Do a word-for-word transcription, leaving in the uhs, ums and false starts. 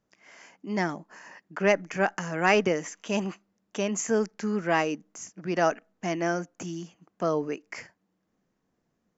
Now, Grab dri- uh, riders can cancel two rides without penalty per week.